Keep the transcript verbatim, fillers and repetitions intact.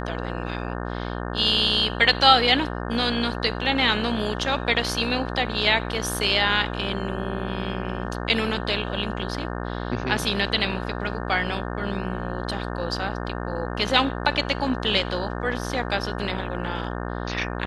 suscriptor de nuevo. Y, pero todavía no, no, no estoy planeando mucho, pero sí me gustaría que sea en un, en un hotel all inclusive. Uh-huh. Así no tenemos que preocuparnos por muchas cosas, tipo que sea un paquete completo. Vos por si acaso tenés alguna